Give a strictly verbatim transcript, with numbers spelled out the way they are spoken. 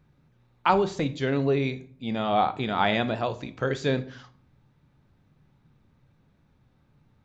I would say generally, you know, I- you know, I am a healthy person.